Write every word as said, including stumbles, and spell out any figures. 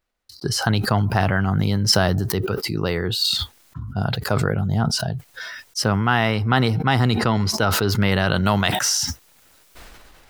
this honeycomb pattern on the inside that they put two layers uh, to cover it on the outside. So my my my honeycomb stuff is made out of Nomex.